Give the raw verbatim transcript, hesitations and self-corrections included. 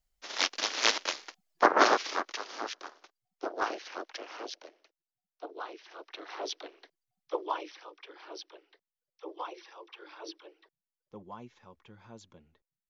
The wife helped her husband. The wife helped her husband. The wife helped her husband. The wife helped her husband. The wife helped her husband.